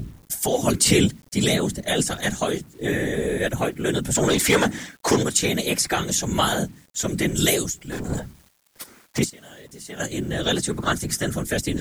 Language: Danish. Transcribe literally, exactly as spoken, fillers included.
forhold til de laveste, altså at højt, øh, at højt lønnede personer i firma kun må tjene x gange så meget som den lavest lønnede. Det sætter, det sætter en uh, relativ begrænsning i stedet for en fast